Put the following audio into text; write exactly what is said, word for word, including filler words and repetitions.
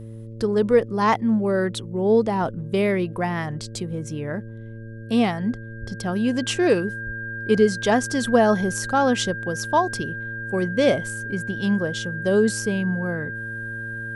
deliberate Latin words rolled out very grand to his ear, and, to tell you the truth, it is just as well his scholarship was faulty, for this is the English of those same words.